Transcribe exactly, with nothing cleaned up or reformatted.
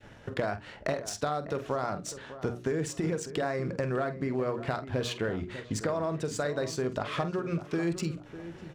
at Stade de France, the thirstiest game in Rugby World Cup history. He's gone on to say they served one hundred thirty